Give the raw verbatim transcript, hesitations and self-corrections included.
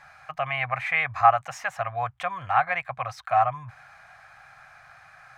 तमे वर्षे भारतस्य सर्वोच्चं नागरिकपुरस्कारं